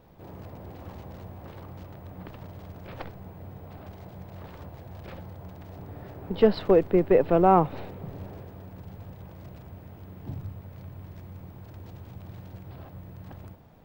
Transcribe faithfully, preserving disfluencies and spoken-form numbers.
Just thought it'd be a bit of a laugh.